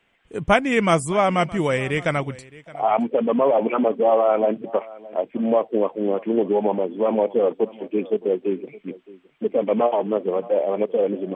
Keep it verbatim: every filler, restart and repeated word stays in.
Pane mazuva amapiwa here kana kuti? Ah, mutambama hamuna mazuva avandipa. Asi mwakunga kunga tunogoma mazuva amwataura kuti tezvo tezvo. Mutambama hamuna zvavata vanataura nezve